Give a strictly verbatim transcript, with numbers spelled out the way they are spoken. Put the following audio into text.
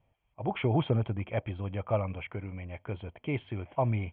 A Buksó huszonötödik epizódja kalandos körülmények között készült, ami